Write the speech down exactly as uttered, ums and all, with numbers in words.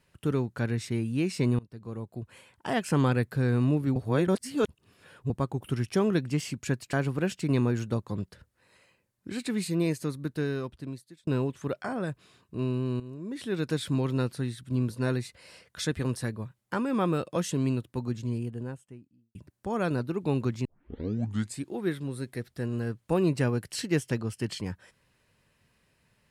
który ukaże się jesienią tego roku. A jak sam Marek mówił, chłopaku, który ciągle gdzieś się przedstawia, wreszcie nie ma już dokąd. Rzeczywiście nie jest to zbyt optymistyczny utwór, ale mm, myślę, że też można coś w nim znaleźć krzepiącego. A my mamy osiem minut po godzinie jedenastej i pora na drugą godzinę audycji Uwierz Muzykę w ten poniedziałek trzydziestego stycznia.